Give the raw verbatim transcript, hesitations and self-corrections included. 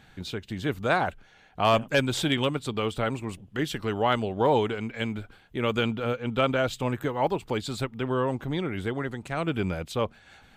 in the sixties, if that. Uh, yeah. And the city limits of those times was basically Rymel Road, and, and you know, then uh, in Dundas, Stony Creek, all those places, they were their own communities. They weren't even counted in that. So